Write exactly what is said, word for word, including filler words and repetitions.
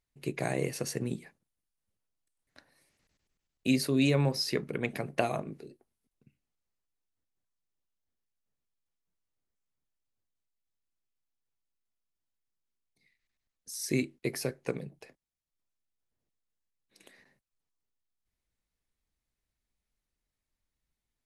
que cae esa semilla. Y subíamos siempre, me encantaban. Sí, exactamente.